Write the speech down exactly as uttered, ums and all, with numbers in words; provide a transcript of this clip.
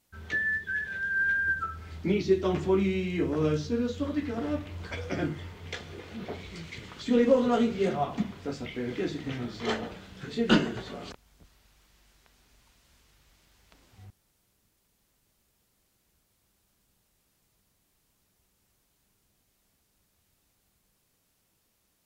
Mise est en folie, oh, c'est le soir des caractères. Sur les bords de la Riviera, ça s'appelle. Qu'est-ce que c'est ça? C'est bien ça.